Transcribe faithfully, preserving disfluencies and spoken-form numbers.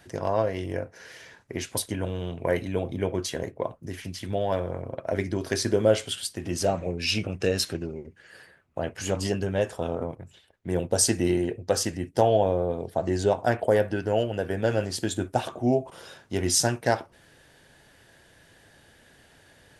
cetera et heu et je pense qu'ils l'ont ouais, ils l'ont ils l'ont retiré, quoi, définitivement, heu, avec d'autres et c'est dommage parce que c'était des arbres gigantesques de ouais, plusieurs dizaines de mètres, heu, mais on passait des on passait des temps, heu, enfin des heures incroyables dedans. On avait même un espèce de parcours. Il y avait cinq arbres